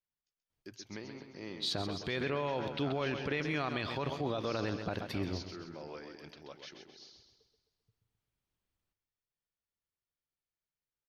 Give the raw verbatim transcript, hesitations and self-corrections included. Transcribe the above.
San Pedro obtuvo el premio a mejor jugadora del partido.